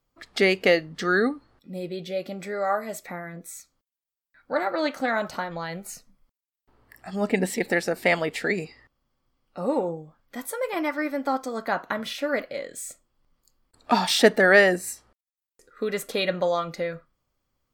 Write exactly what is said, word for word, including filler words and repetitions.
Jake and Drew? Maybe Jake and Drew are his parents. We're not really clear on timelines. I'm looking to see if there's a family tree. Oh, that's something I never even thought to look up. I'm sure it is. Oh shit, there is. Who does Caden belong to?